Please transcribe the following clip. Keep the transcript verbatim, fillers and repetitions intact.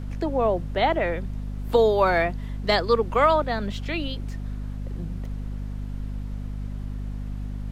the world better for that little girl down the street.